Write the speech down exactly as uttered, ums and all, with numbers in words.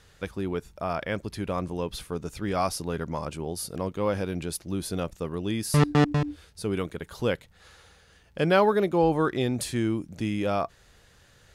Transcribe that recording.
with uh, amplitude envelopes for the three oscillator modules, and I'll go ahead and just loosen up the release so we don't get a click. And now we're going to go over into the uh,